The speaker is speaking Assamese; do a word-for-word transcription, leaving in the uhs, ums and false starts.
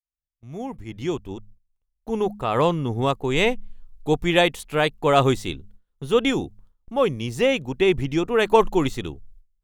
মোৰ ভিডিঅ'টোত কোনো কাৰণ নোহোৱাকৈয়ে কপিৰাইট ষ্ট্ৰাইক কৰা হৈছিল যদিও মই নিজেই গোটেই ভিডিঅ'টো ৰেকৰ্ড কৰিছিলোঁ।